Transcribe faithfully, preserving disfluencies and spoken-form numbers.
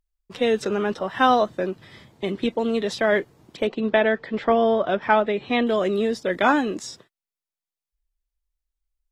kids and the mental health, and, and people need to start taking better control of how they handle and use their guns.